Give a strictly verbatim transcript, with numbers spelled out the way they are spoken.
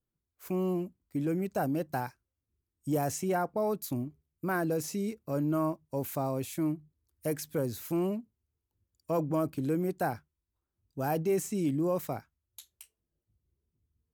Fún kìlómítà mẹ́ta, yà sí apá ọ̀tún máa lọ sí ọ̀nà Ọ̀fà-Ọ̀ṣun Express fún ọgbọ̀n kìlómítà, wàá dé sí ìlú Ọ̀fà.